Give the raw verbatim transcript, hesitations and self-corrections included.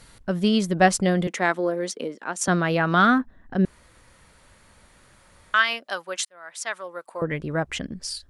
Of these, the best known to travelers is Asamayama, a of which there are several recorded eruptions.